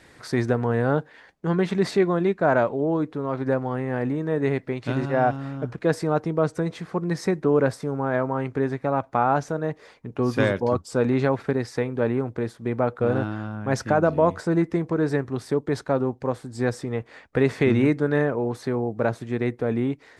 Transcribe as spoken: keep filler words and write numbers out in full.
seis da manhã. Normalmente eles chegam ali, cara, oito, nove da manhã ali, né? De repente eles já. É Ah, porque assim, lá tem bastante fornecedor, assim, uma, é uma empresa que ela passa, né? Em todos os certo. boxes ali, já oferecendo ali um preço bem bacana. Ah, Mas cada entendi. box ali tem, por exemplo, o seu pescador, posso dizer assim, né? Uhum. Preferido, né? Ou o seu braço direito ali.